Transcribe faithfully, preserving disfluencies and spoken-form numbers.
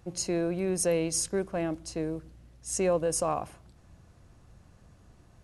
to use a screw clamp to seal this off.